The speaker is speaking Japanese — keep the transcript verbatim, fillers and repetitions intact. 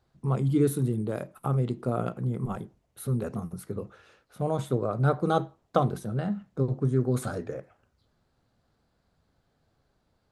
まあ、イギリス人でアメリカにまあ住んでたんですけど、その人が亡くなったんですよね、ろくじゅうごさいで。